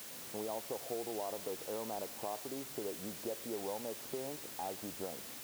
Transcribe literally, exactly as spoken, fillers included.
And we also hold a lot of those aromatic properties so that you get the aroma experience as you drink.